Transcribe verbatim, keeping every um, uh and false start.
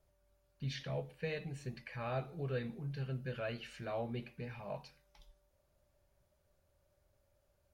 Die Staubfäden sind kahl oder im unteren Bereich flaumig behaart.